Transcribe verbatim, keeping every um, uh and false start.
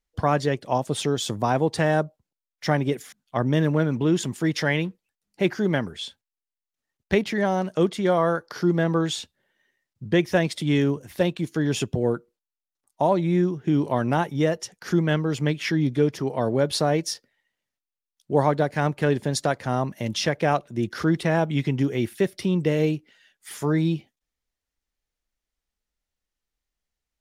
Project Officer Survival tab, trying to get our men and women blue some free training. Hey, crew members, Patreon, O T R crew members, big thanks to you. Thank you for your support. All you who are not yet crew members, make sure you go to our websites, warhog dot com, kelly defense dot com, and check out the crew tab. You can do a fifteen day free